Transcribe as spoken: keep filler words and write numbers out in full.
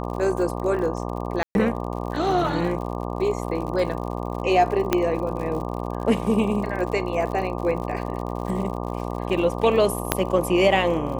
los dos polos, claro. ¡Oh! ¿Viste? Bueno, he aprendido algo nuevo. No lo tenía tan en cuenta. Que los polos se consideran